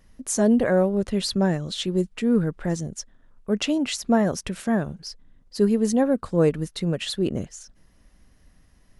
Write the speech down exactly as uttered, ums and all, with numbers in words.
Sunned Earl with her smiles, she withdrew her presence, or changed smiles to frowns, so he was never cloyed with too much sweetness.